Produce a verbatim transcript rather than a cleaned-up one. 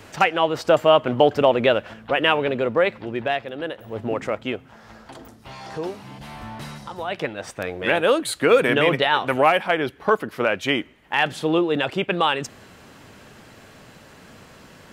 tighten all this stuff up and bolt it all together. Right now we're gonna go to break. We'll be back in a minute with more Truck U. Cool. I'm liking this thing, man. Man, it looks good. I no mean, doubt. The ride height is perfect for that Jeep. Absolutely. Now keep in mind, it's